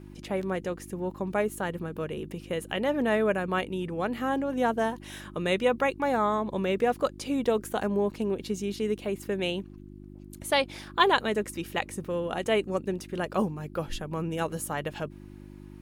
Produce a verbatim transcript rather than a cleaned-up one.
to train my dogs to walk on both sides of my body, because I never know when I might need one hand or the other, or maybe I break my arm, or maybe I've got two dogs that I'm walking, which is usually the case for me. So I like my dogs to be flexible. I don't want them to be like, oh my gosh, I'm on the other side of her